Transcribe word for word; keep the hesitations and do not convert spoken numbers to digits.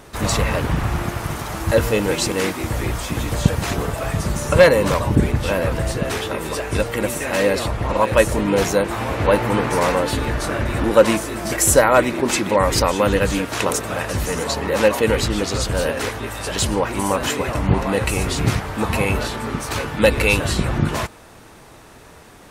في شي حل. ألفين وعشرين بغينا هنا بغينا إلا بقينا في الحياة الراب غيكون مازال وغيكونوا بلاناج وغادي ديك الساعة غادي يكون شي بلان إن شاء الله اللي غادي يتلاصق مع ألفين وعشرين، لأن ألفين وعشرين ما جاتش غير هكا، جات من واحد النهار شي واحد المود ما كاينش ما كاينش ما كاينش